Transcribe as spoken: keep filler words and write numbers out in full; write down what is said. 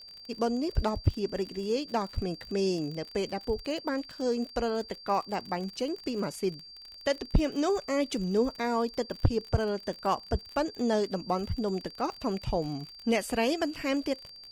ពិធីបុណ្យនេះផ្ដល់ភាពរីករាយដល់ក្មេងៗនៅពេលដែលពួកគេបានឃើញព្រិលទឹកកកដែលបាញ់ចេញពីម៉ាស៊ីនទិដ្ឋភាពនោះអាចជំនួសឲ្យទិដ្ឋភាពព្រិលទឹកកកពិតៗនៅតំបន់ភ្នំទឹកកកធំៗអ្នកស្រីបន្ថែមទៀត